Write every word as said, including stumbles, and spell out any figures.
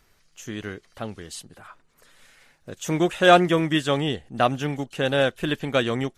주의를 당부했습니다. 중국 해안경비정이 남중국해 내 필리핀과 영육